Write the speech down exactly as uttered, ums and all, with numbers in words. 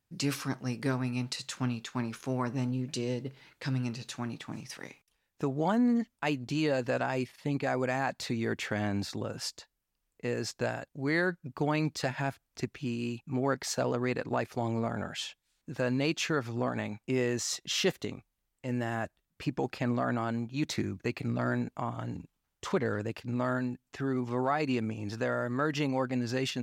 differently going into twenty twenty-four than you did coming into twenty twenty-three? The one idea that I think I would add to your trends list is that we're going to have to be more accelerated lifelong learners. The nature of learning is shifting in that people can learn on YouTube, they can learn on Twitter, they can learn through a variety of means. There are emerging organizations